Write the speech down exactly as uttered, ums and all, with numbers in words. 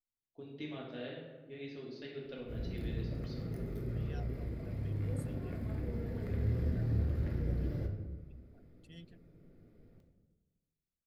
कुंती माता है। यही सो- सही उत्तर होना चाहिए मेरे हिसाब से। नहीं, आपका उत्तर बिल्कुल सही है। ठीक है।